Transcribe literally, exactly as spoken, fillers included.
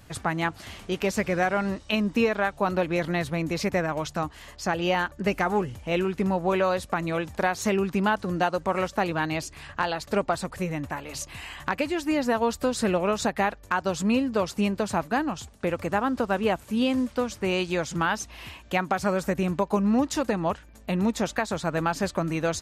España y que se quedaron en tierra cuando el viernes veintisiete de agosto salía de Kabul el último vuelo español tras el ultimátum dado por los talibanes a las tropas occidentales. Aquellos días de agosto se logró sacar a dos mil doscientos afganos, pero quedaban todavía cientos de ellos más que han pasado este tiempo con mucho temor, en muchos casos además escondidos